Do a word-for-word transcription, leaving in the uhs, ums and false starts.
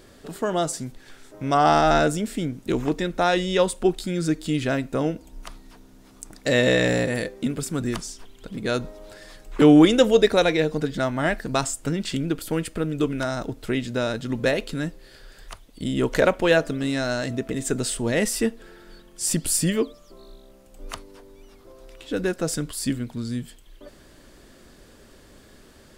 Vou formar assim. Mas, enfim, eu vou tentar ir aos pouquinhos aqui já, então... É... Indo pra cima deles, tá ligado? Eu ainda vou declarar guerra contra a Dinamarca, bastante ainda, principalmente pra me dominar o trade da, de Lubeck, né? E eu quero apoiar também a independência da Suécia, se possível. Que já deve estar sendo possível, inclusive.